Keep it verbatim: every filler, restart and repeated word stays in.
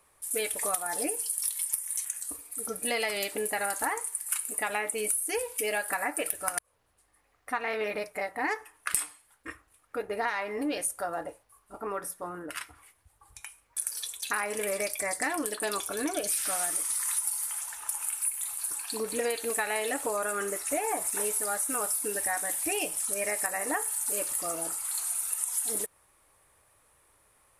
వేపుకోవాలి. గుడ్లు ఇలా వేపిన తర్వాత కళాయి తీసి వేరొక కళాయి పెట్టుకోవాలి. కళాయి వేడెక్కాక కొద్దిగా ఆయిల్ని వేసుకోవాలి. ఒక మూడు స్పూన్లు ఆయిల్ వేడెక్కాక ఉల్లిపాయ ముక్కల్ని వేసుకోవాలి. గుడ్లు వేపిన కళాయిలో కూర వండితే నీసు వాసన వస్తుంది కాబట్టి వేరే కళాయిలో వేపుకోవాలి.